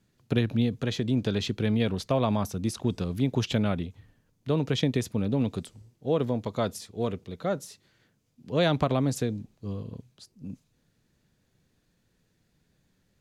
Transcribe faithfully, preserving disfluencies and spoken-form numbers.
pre- președintele și premierul stau la masă, discută, vin cu scenarii, domnul președinte îi spune, domnul Câțu, ori vă împăcați, ori plecați, ăia în Parlament se... Uh,